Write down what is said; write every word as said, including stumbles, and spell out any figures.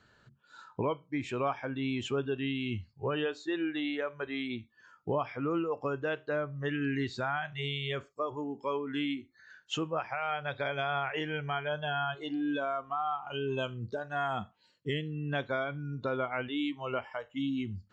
رب اشرح لي صدري ويسر لي أمري واحلل عقدة من لساني يفقه قولي سبحانك لا علم لنا إلا ما علمتنا إنك أنت العليم الحكيم